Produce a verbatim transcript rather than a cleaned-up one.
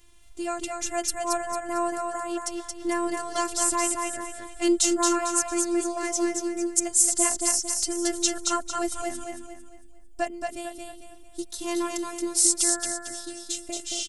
The archer treads water now on the right, now on the left side, and tries by utilizing his steps to lift her up with him. But in vain, he cannot even stir the huge fish.